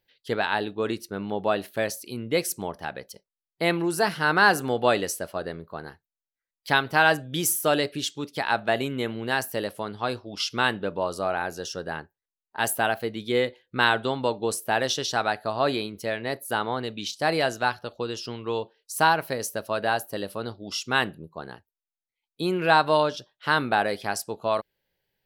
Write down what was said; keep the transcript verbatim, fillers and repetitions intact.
که به الگوریتم موبایل فرست ایندکس مرتبطه. امروزه همه از موبایل استفاده میکنن. کمتر از بیست سال پیش بود که اولین نمونه از تلفن‌های هوشمند به بازار عرضه شدن. از طرف دیگه مردم با گسترش شبکه‌های اینترنت زمان بیشتری از وقت خودشون رو صرف استفاده از تلفن هوشمند میکنن. این رواج هم برای کسب و کار